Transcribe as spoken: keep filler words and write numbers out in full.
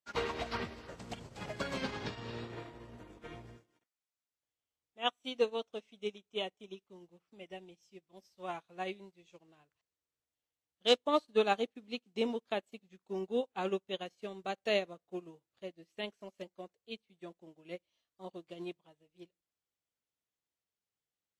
Merci de votre fidélité à Télécongo. Mesdames, Messieurs, bonsoir. La une du journal. Réponse de la République démocratique du Congo à l'opération Bataille à Bakolo. Près de cinq cent cinquante étudiants congolais ont regagné Brazzaville